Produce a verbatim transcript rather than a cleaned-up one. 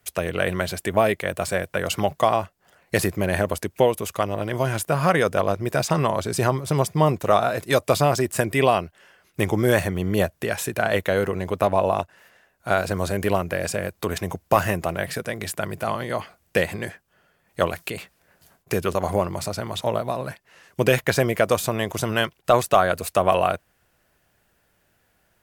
puolustajille ilmeisesti vaikeaa se, että jos mokaa ja sitten menee helposti puolustuskannalla, niin voihan sitä harjoitella, että mitä sanoo. Siis ihan semmoista mantraa, että jotta saa sitten sen tilan niin kuin myöhemmin miettiä sitä, eikä joudu niin kuin tavallaan ää, semmoiseen tilanteeseen, että tulisi niin kuin pahentaneeksi jotenkin sitä, mitä on jo tehnyt jollekin tietyllä tavalla huonommassa asemassa olevalle. Mutta ehkä se, mikä tuossa on niin kuin semmoinen tausta-ajatus tavallaan, että